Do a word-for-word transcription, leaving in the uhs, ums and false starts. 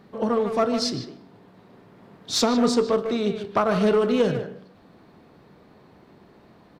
orang Farisi, sama seperti para Herodian.